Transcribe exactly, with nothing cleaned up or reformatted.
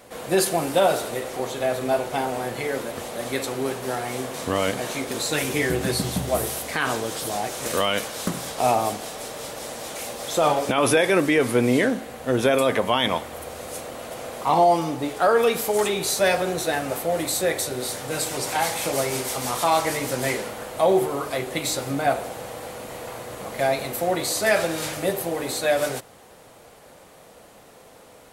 This one doesn't. It, of course, it has a metal panel in here that, that gets a wood grain. Right. As you can see here, this is what it kind of looks like. Right. Um, so now, is that going to be a veneer, or is that like a vinyl? On the early forty-sevens and the forty-sixes, this was actually a mahogany veneer over a piece of metal. Okay, in forty-seven, mid forty-seven,